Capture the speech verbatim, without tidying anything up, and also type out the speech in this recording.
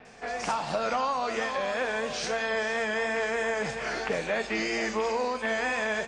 صحرای عشق دل دیوونه